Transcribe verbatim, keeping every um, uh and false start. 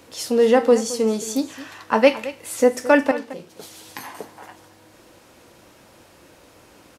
qui sont déjà positionnés ici avec cette colle pailletée.